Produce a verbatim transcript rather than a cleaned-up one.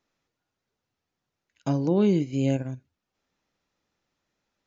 алоэ вера